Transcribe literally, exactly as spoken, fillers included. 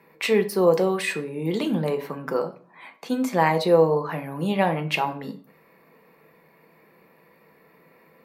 制作都属于另类风格，听起来就很容易让人着迷。